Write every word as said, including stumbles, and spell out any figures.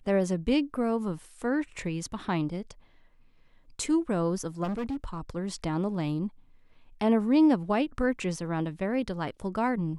There is a big grove of fir trees behind it, two rows of Lombardy poplars down the lane, and a ring of white birches around a very delightful garden.